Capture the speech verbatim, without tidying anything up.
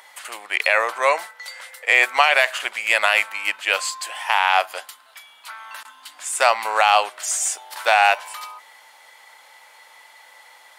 through the aerodrome. It might actually be an idea just to have some routes that